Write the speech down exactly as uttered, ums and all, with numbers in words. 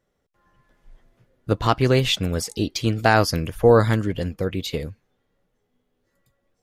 The population was eighteen thousand four hundred and thirty-two.